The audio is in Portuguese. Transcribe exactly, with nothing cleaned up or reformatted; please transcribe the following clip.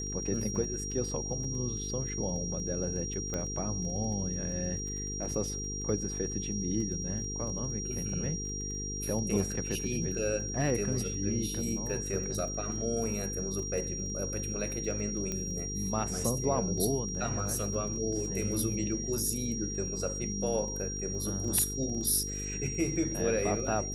Porque uhum. tem coisas que eu só como no São João. Uma delas é tipo é a pamonha, é essas coisas feitas de milho, né? Qual é o nome que uhum. tem também? Que é um tem doce que é feito de milho. É, temos canjica, a canjica, nossa, temos a pamonha, temos o pé de, o pé de moleque é de amendoim, né? Maçã do amor, né? A maçã do amor, sim. Temos o milho cozido, temos a pipoca, temos o cuscuz, e por é, aí batata,